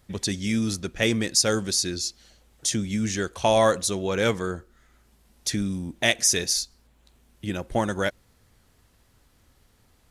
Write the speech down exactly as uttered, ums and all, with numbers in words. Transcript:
able to use the payment services to use your cards or whatever to access, you know, pornography.